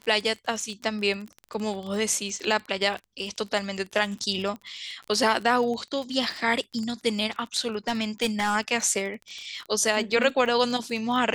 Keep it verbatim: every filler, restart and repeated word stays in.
playa así también, como vos decís, la playa es totalmente tranquilo. O sea, da gusto viajar y no tener absolutamente nada que hacer. O sea, yo Ujú. recuerdo cuando fuimos a